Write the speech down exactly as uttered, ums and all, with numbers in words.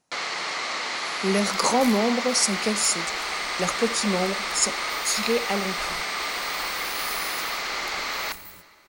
Leurs grands membres sont cassés, leurs petits membres sont tirés alentour.